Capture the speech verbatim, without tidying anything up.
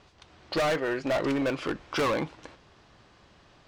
driver is not really meant for drilling.